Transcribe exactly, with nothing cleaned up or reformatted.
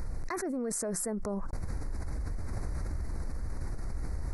Everything was so simple.